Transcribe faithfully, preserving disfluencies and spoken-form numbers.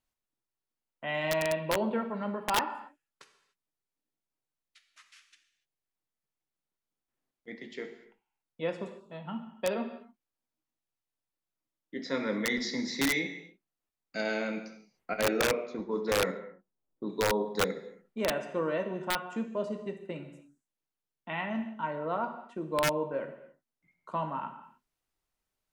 And volunteer for number five. Me, teacher. Yes, uh-huh. Pedro? It's an amazing city, and I love to go there, to go there. Yes, correct. We have two positive things. And I love to go there, comma.